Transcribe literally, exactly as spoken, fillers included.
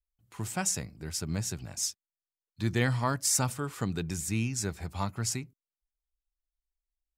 professing their submissiveness? Do their hearts suffer from the disease of hypocrisy?